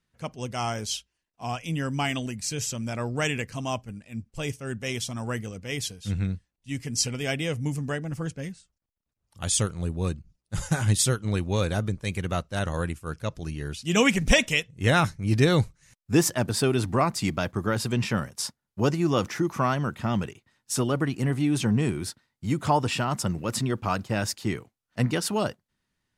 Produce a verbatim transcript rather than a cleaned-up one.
a couple of guys uh, in your minor league system that are ready to come up and, and play third base on a regular basis. Mm-hmm. Do you consider the idea of moving Bregman to first base? I certainly would. I certainly would. I've been thinking about that already for a couple of years. You know we can pick it. Yeah, you do. This episode is brought to you by Progressive Insurance. Whether you love true crime or comedy, celebrity interviews or news, you call the shots on what's in your podcast queue. And guess what?